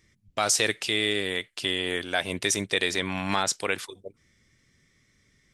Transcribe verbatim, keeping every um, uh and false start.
va a hacer que, que la gente se interese más por el fútbol.